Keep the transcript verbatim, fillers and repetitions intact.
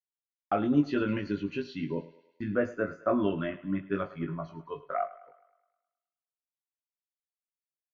All'inizio del mese successivo, Sylvester Stallone mette la firma sul contratto.